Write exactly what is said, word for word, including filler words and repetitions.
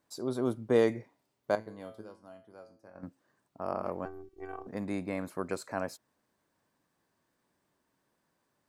it was it was big back in you know two thousand nine, two thousand ten, uh, when you know indie games were just kind of